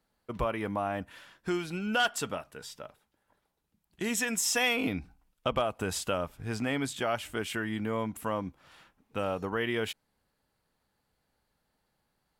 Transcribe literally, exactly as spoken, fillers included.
a buddy of mine who's nuts about this stuff. He's insane about this stuff. His name is Josh Fisher. You knew him from the, the radio show.